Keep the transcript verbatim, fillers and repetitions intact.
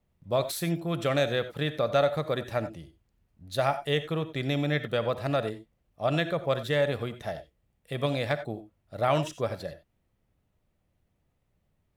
ବକ୍ସିଂକୁ ଜଣେ ରେଫରୀ ତଦାରଖ କରିଥାନ୍ତି, ଯାହା ଏକରୁ ତିନି ମିନିଟ୍ ବ୍ୟବଧାନରେ ଅନେକ ପର୍ଯ୍ୟାୟରେ ହୋଇଥାଏ ଏବଂ ଏହାକୁ 'ରାଉଣ୍ଡସ୍' କୁହାଯାଏ ।